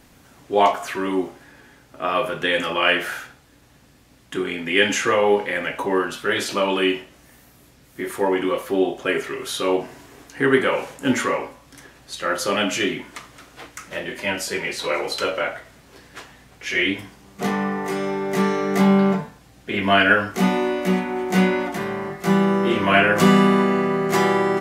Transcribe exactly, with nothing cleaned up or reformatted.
walkthrough of a day in the life, doing the intro and the chords very slowly before we do a full playthrough. So here we go. Intro starts on a G, and you can't see me, so I will step back. G, B minor, E minor,